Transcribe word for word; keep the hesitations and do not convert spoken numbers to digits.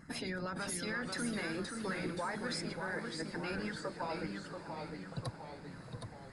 Lavoisier Touinhet played wide receiver in the Canadian Football League.